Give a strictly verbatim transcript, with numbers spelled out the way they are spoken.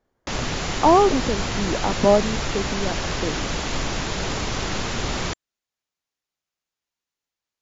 All we can see are bodies taking up space.